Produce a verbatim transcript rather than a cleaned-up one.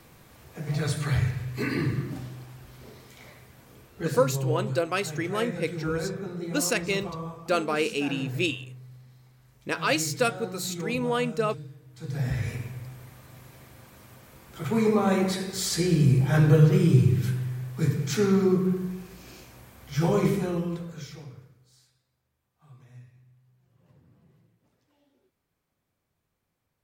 Let me just pray. The first one done by Streamline Pictures, the second done by A D V. Now I stuck with the Streamline dub today, that we might see and believe with true joy-filled